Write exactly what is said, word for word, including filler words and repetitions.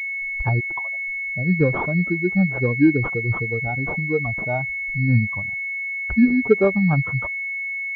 تایید کنه. یعنی داستانی که یکم زاویه داشته باشه با درسشون رو مطرح نمی‌کنن. توی این کتاب هم همچین